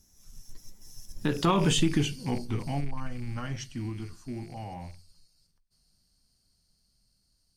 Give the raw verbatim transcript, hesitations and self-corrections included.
It tal besikers op de online nijsstjoerder foel ôf.